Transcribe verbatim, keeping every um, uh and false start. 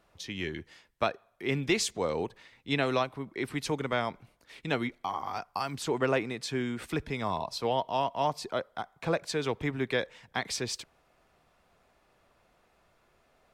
to you. But in this world, you know, like if we're talking about, you know, we, uh, I'm sort of relating it to flipping art. So our, our art uh, collectors or people who get access to